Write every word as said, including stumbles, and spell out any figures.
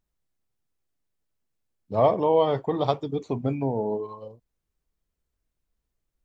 لا اللي هو كل حد بيطلب منه